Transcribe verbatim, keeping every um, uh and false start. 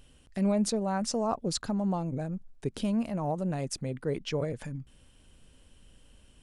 And when Sir Launcelot was come among them, the king and all the knights made great joy of him.